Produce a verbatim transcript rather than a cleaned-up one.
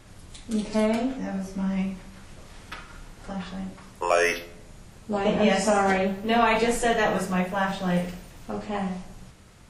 Okay. That was my flashlight. Light. Light, I'm yes. sorry. No, I just said that was my flashlight. Okay.